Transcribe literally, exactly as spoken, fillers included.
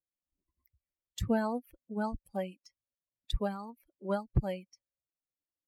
twelve well plate, twelve well plate.